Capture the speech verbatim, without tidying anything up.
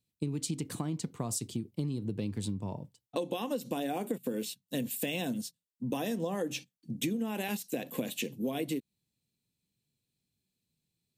in which he declined to prosecute any of the bankers involved. Obama's biographers and fans, by and large, do not ask that question. Why did